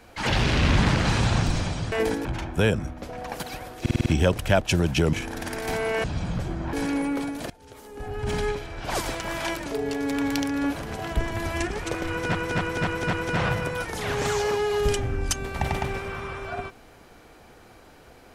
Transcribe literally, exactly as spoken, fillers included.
Then, he helped capture a German.